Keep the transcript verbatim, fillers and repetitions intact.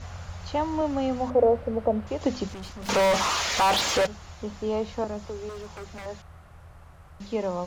Чем мы моему хорошему конфету типично про Парсер, если я еще раз увижу хоть на Кирова.